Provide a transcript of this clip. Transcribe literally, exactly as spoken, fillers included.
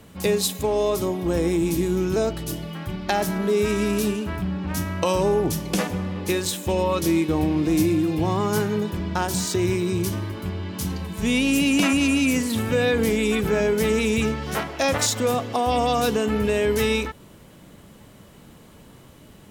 is for the way you look at me. O is for the only one I see. V is very, very extraordinary.